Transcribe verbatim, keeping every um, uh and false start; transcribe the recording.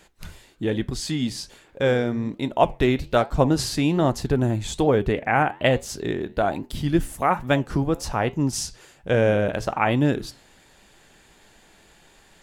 Ja, lige præcis. Øhm, en update, der er kommet senere til den her historie, det er, at øh, der er en kilde fra Vancouver Titans, øh, altså egne